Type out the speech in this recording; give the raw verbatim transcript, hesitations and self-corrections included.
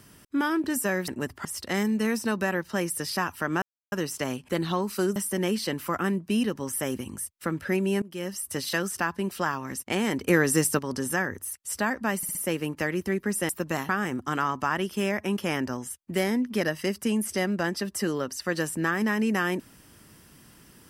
Mom deserves it with Prest, and there's no better place to shop for Mother's Day than Whole Foods destination for unbeatable savings. From premium gifts to show-stopping flowers and irresistible desserts. Start by saving thirty-three percent the best prime on all body care and candles. Then get a fifteen stem bunch of tulips for just nine ninety-nine.